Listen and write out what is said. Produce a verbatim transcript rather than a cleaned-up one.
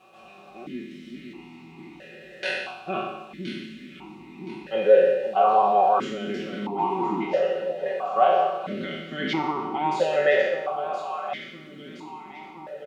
I'm good. I don't want more horsemen. Right? Okay. All right, Trevor. I also want to make